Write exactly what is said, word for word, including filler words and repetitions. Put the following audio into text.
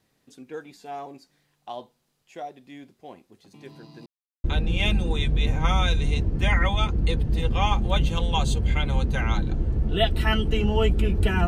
some dirty sounds, I'll try to do the point, which is different than أن ينوي بهذه الدعوة ابتغاء وجه الله سبحانه وتعالى.